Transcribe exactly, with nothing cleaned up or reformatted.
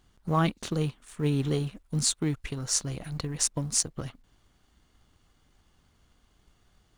lightly, freely, unscrupulously and irresponsibly.